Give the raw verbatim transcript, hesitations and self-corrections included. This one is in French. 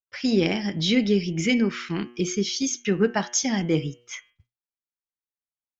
Prière, Dieu guérit Xénophon et ses fils purent repartir à Bérite.